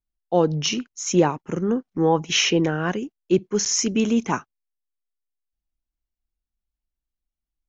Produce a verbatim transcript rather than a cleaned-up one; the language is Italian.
Oggi si aprono nuovi scenari e possibilità.